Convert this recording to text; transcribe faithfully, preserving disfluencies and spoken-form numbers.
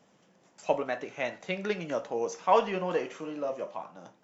problematic hand tingling in your toes how do you know that you truly love your partner